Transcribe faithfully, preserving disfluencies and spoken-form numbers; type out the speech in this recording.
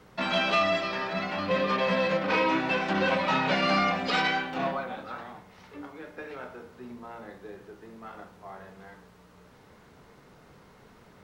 The D minor, the, the D minor part in there.